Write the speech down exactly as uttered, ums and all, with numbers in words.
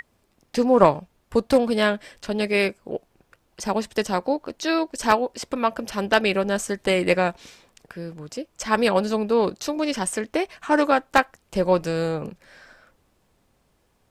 드물어. 보통 그냥 저녁에 자고 싶을 때 자고 쭉 자고 싶은 만큼 잔 다음에 일어났을 때 내가 그 뭐지? 잠이 어느 정도 충분히 잤을 때 하루가 딱 되거든.